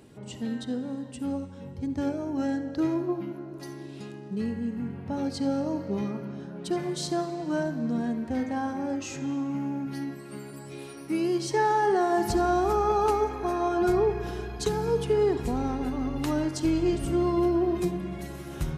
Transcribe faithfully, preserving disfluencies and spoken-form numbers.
趁着昨天的温度，你抱着我，就像温暖的大树。雨下了走好路，这句话我记住。